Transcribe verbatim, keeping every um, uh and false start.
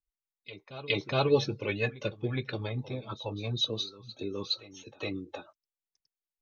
El cargo se proyecta públicamente a comienzos de los setenta.